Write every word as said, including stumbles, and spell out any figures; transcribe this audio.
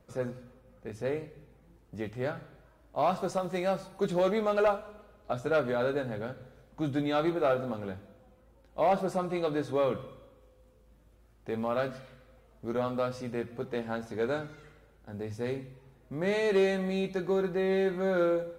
I said, they say, जेठिया, ask for something else. कुछ और भी मंगला. असरा व्यादा दिन हैगा. कुछ दुनियावी पदार्थ Mangla. Ask for something of this world. Te Maharaj, Guru Ramdas Ji, they put their hands together and they say, Mere meet Gurudev